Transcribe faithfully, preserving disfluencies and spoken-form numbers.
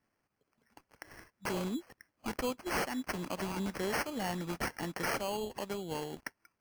Then, he taught me something of the universal language and the soul of the world.